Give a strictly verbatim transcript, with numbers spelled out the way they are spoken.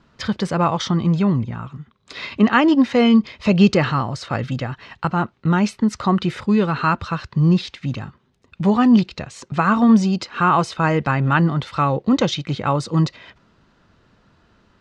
trifft es aber auch schon in jungen Jahren. In einigen Fällen vergeht der Haarausfall wieder, aber meistens kommt die frühere Haarpracht nicht wieder. Woran liegt das? Warum sieht Haarausfall bei Mann und Frau unterschiedlich aus und